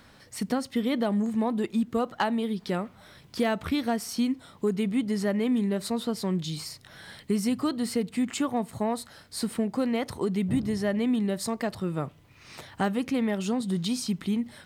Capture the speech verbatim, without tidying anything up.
s'est inspiré d'un mouvement de hip-hop américain qui a pris racine au début des années mille neuf cent soixante-dix. Les échos de cette culture en France se font connaître au début des années mille neuf cent quatre-vingts, avec l'émergence de disciplines